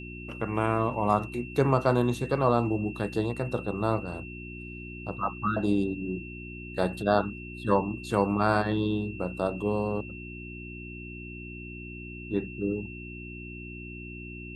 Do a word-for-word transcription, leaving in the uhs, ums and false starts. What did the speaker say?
Terkenal olahan kan makanan Indonesia kan olahan bumbu kacangnya kan terkenal kan. Apa-apa di kacang, siom, siomay, batagor gitu.